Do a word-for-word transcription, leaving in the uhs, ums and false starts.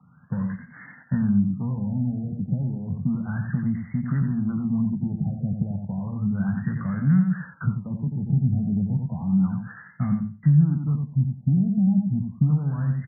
folks. And for a long way to tell you, if you actually secretly really wanted to be a podcast that I follow, you're actually a gardener, because I think the person has a book on now. Um, do you, do you feel that? Do you feel like